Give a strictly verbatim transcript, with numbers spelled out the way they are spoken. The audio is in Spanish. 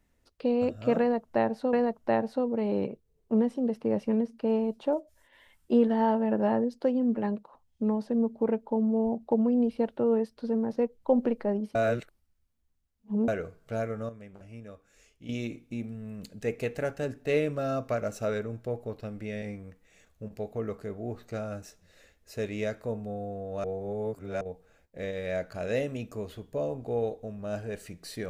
que, que Ajá. redactar sobre, redactar sobre unas investigaciones que he hecho y la verdad estoy en blanco. No se me ocurre cómo, cómo iniciar todo esto, se me hace complicadísimo. Al- Claro, claro, no, me imagino. ¿Y, y, mm, de qué trata el tema para saber un poco también, un poco lo que buscas? ¿Sería como algo, eh, académico, supongo, o más de ficción?